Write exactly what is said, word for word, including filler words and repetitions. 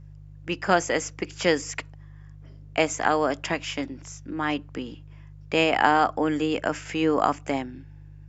because as picturesque as our attractions might be, there are only a few of them.